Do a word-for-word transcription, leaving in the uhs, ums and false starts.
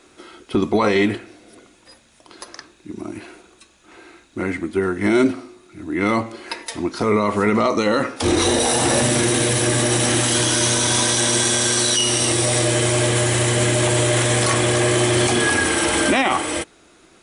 to the blade. Do my measurement there again. There we go. I'm going to cut it off right about there. Now,